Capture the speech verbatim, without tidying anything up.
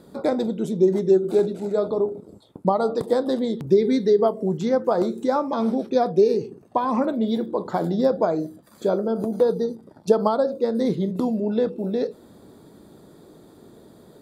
ਕਹਿੰਦੇ ਵੀ ਤੁਸੀਂ ਦੇवी देवतियां की पूजा करो। महाराज तो कहते भी देवी देवा पूजिए भाई, क्या मांगू क्या दे, पाहण नीर पखालीए भाई, चल मैं बूढ़े दे। जब महाराज कहते हिंदू मूले पुले